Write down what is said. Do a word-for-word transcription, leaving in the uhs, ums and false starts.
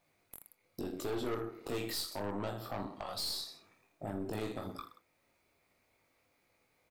The desert takes our men from us, and they don't